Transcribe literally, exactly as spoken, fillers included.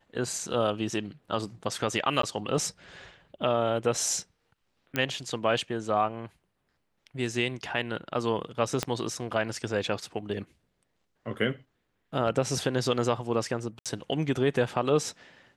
ist, äh, wie es eben, also was quasi andersrum ist, äh, dass Menschen zum Beispiel sagen, wir sehen keine, also Rassismus ist ein reines Gesellschaftsproblem. Okay. Äh, das ist, finde ich, so eine Sache, wo das Ganze ein bisschen umgedreht der Fall ist.